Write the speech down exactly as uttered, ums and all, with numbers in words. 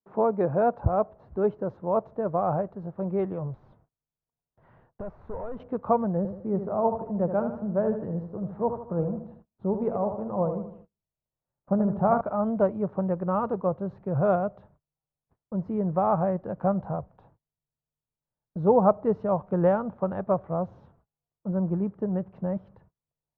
zuvor gehört habt durch das Wort der Wahrheit des Evangeliums, das zu euch gekommen ist, wie es auch in der ganzen Welt ist und Frucht bringt, so wie auch in euch, von dem Tag an, da ihr von der Gnade Gottes gehört und sie in Wahrheit erkannt habt. So habt ihr es ja auch gelernt von Epaphras, unserem geliebten Mitknecht,